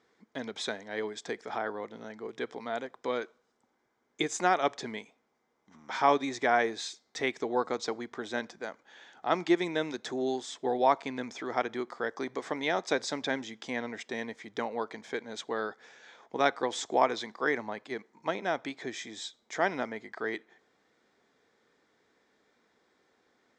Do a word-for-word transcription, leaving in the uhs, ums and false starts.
end up saying. I always take the high road and I go diplomatic, but it's not up to me how these guys take the workouts that we present to them. I'm giving them the tools. We're walking them through how to do it correctly. But from the outside, sometimes you can't understand if you don't work in fitness where, well, that girl's squat isn't great. I'm like, it might not be because she's trying to not make it great.